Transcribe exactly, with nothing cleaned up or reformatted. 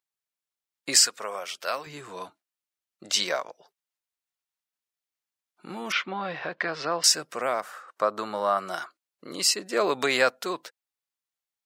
И сопровождал его дьявол. «Муж мой оказался прав», — подумала она. «Не сидела бы я тут».